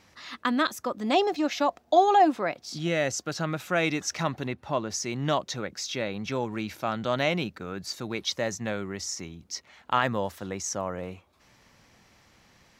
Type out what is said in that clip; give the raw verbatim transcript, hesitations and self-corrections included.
And that's got the name of your shop all over it. Yes, but I'm afraid it's company policy not to exchange or refund on any goods for which there's no receipt. I'm awfully sorry.